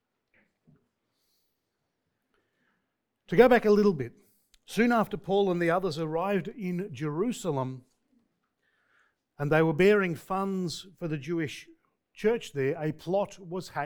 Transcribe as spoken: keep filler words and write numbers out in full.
To go back a little bit, soon after Paul and the others arrived in Jerusalem and they were bearing funds for the Jewish church there, a plot was hatched